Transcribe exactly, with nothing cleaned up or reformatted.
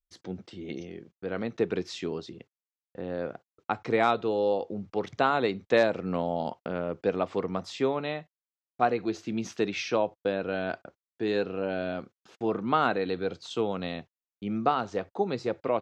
spunti veramente preziosi. Eh, ha creato un portale interno eh, per la formazione, fare questi mystery shopper per eh, formare le persone in base a come si approccia